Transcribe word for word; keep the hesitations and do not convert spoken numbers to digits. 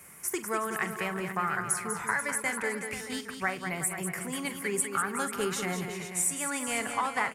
mostly grown on family farms, who harvest them during peak ripeness and clean and freeze on location, sealing in all that